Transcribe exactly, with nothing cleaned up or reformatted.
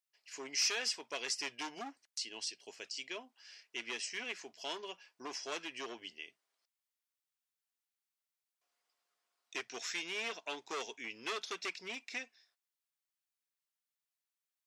Il faut une chaise, il ne faut pas rester debout, sinon c'est trop fatigant. Et bien sûr, il faut prendre l'eau froide du robinet. Et pour finir, encore une autre technique.